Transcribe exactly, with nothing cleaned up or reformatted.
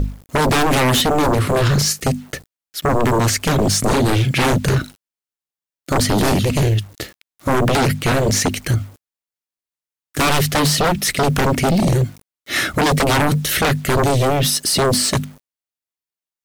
Och ibland rör sig människorna hastigt, som om de var skamsna eller rädda. De ser löjliga ut och har bleka ansikten. Därefter sluts klippan till igen och lite grått flackande ljus syns sött